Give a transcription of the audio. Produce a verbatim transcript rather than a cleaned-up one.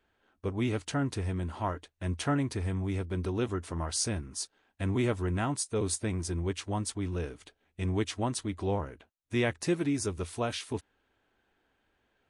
But we have turned to him in heart, and turning to him we have been delivered from our sins, and we have renounced those things in which once we lived, in which once we gloried, the activities of the flesh fulfilled.